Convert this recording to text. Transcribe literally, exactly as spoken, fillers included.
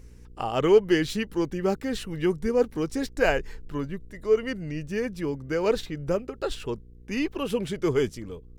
আরও বেশি প্রতিভাকে সুযোগ দেওয়ার প্রচেষ্টায় প্রযুক্তি কর্মীর নিজে যোগ দেওয়ার সিদ্ধান্তটা সত্যিই প্রশংসিত হয়েছিল।